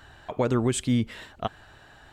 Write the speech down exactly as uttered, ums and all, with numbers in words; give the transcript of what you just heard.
Whether whiskey uh,